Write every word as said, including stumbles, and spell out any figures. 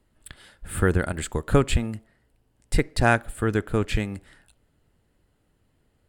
Further underscore coaching, TikTok, further coaching.